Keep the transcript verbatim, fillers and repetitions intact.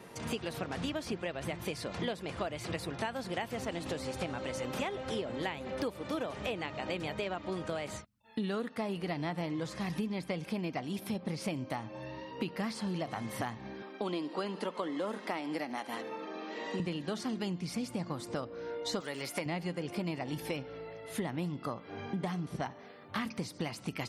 Ciclos formativos y pruebas de acceso. Los mejores resultados gracias a nuestro sistema presencial y online. Tu futuro en academia teva punto es. Lorca y Granada en los jardines del Generalife presenta Picasso y la danza. Un encuentro con Lorca en Granada. Del dos al veintiséis de agosto, sobre el escenario del Generalife, flamenco, danza, artes plásticas